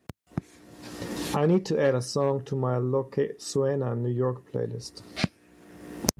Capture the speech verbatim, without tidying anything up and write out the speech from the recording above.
I need to add a song to my Lo Que Suena New York playlist.